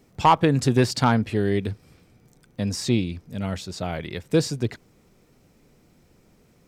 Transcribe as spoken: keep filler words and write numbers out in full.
pop into this time period and see in our society. If this is the